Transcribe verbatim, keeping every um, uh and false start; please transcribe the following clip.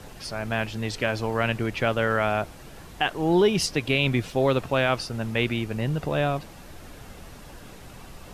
So I imagine these guys will run into each other uh, at least a game before the playoffs, and then maybe even in the playoffs.